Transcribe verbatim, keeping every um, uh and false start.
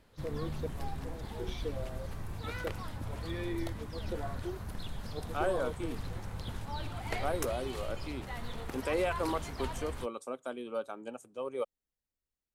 مش مكسب طبيعي بمكسب على طول. ايوه اكيد، ايوه ايوه اكيد. انت ايه اخر ماتش كنت شفته ولا اتفرجت عليه دلوقتي عندنا في الدوري؟